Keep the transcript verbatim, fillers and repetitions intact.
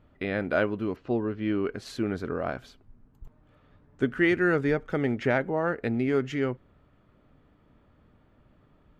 and I will do a full review as soon as it arrives. The creator of the upcoming Jaguar and Neo Geo